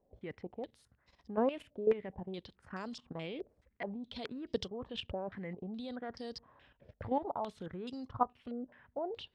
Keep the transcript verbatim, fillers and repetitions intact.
vier Tickets. Neues Gel repariert Zahnschmelz. Wie K I bedrohte Sprachen in Indien rettet. Strom aus Regentropfen und